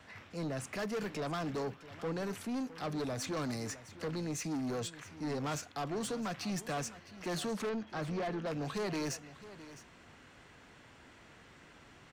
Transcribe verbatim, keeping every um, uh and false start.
en las calles reclamando poner fin a violaciones, feminicidios y demás abusos machistas que sufren a diario las mujeres